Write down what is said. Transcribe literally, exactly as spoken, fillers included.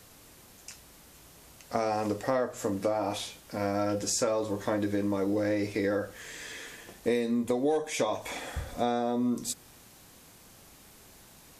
and apart from that, uh, the cells were kind of in my way here in the workshop. Um,